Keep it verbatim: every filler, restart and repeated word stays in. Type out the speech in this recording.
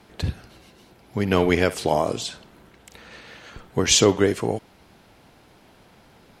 We know we have flaws. We're so grateful